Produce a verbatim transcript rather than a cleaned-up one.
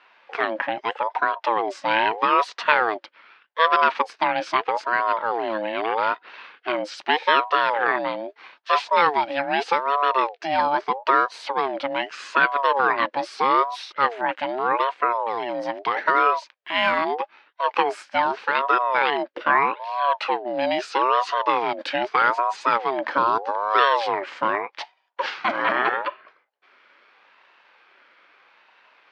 Concretely for Pointer and Sam, there's Tarrant, even if it's thirty seconds long and early, you know? And speaking of Dan Harmon, just know that he recently made a deal with Adult Swim to make seventy more episodes of Rick and Morty for millions of dollars, and you can still find a nine-part YouTube miniseries he did in two thousand seven called Laser Fruit.